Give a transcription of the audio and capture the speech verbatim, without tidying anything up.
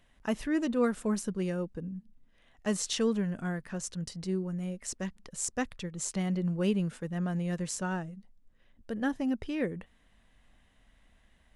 I threw the door forcibly open, as children are accustomed to do when they expect a spectre to stand in waiting for them on the other side, but nothing appeared.